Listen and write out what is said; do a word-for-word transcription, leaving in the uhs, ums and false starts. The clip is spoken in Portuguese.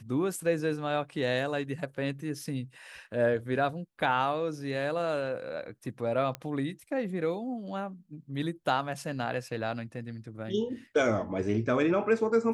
duas, três vezes maior que ela, e de repente, assim, é, virava um caos, e ela, eh, tipo, era uma política e virou uma militar mercenária, sei lá, não entendi muito bem. Então, mas ele, então ele não prestou atenção